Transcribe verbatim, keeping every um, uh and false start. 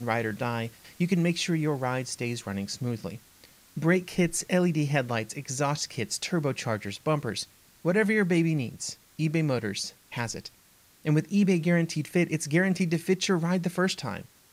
ride or die, you can make sure your ride stays running smoothly. Brake kits, L E D headlights, exhaust kits, turbochargers, bumpers, whatever your baby needs, eBay Motors has it. And with eBay Guaranteed Fit, it's guaranteed to fit your ride the first time.